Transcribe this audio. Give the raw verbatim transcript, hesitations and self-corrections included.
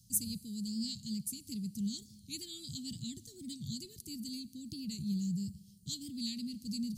செய்ய போவதாக அலெக்சி தெரிவித்துள்ளார். இதனால் அவர் அடுத்த வருடம் அதிபர் தேர்தலில் போட்டியிட இயலாது. அவர் விளாடிமிர் புதினிற்கு